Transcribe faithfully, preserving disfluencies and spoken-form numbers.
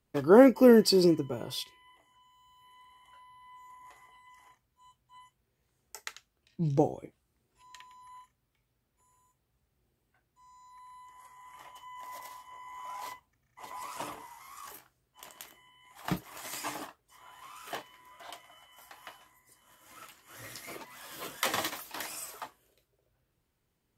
Our ground clearance isn't the best. Boy.